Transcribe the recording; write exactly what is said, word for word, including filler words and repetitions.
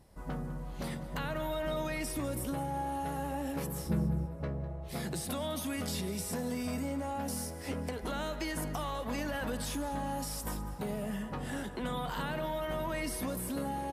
I don't wanna waste what's left. The storms we chase are leading us, and love is all we'll ever trust. Yeah, no, I don't wanna waste what's left.